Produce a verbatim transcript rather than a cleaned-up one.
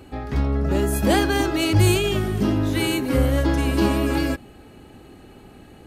bez tebe mi nije živjeti.